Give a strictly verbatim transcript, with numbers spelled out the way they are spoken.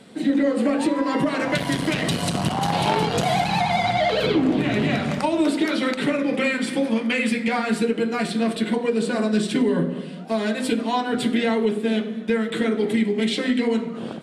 You girls, my children, my pride, and make me famous. Yeah, yeah. All those guys are incredible bands full of amazing guys that have been nice enough to come with us out on this tour. Uh, and it's an honor to be out with them. They're incredible people. Make sure you go and